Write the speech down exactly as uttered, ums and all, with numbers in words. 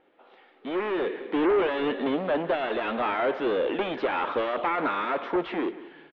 一日，比路人临门的两个儿子利甲和巴拿出去，